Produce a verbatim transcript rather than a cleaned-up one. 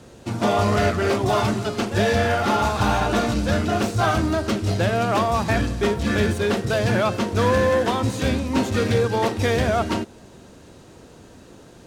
For everyone, there are islands in the sun. There are happy places there. No one seems to give or care.